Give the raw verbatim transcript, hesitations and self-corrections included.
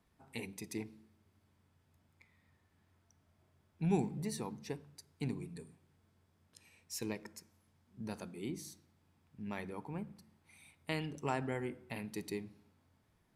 entity. Move this object in the window. Select Database, My Document, and Library Entity.